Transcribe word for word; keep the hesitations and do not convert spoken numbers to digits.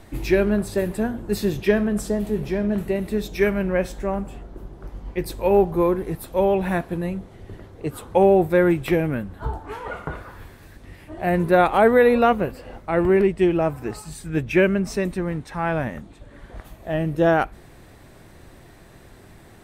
German center. This is German center, German dentist, German restaurant. It's all good. It's all happening. It's all very German. And uh, I really love it. I really do love this. This is the German center in Thailand. And uh,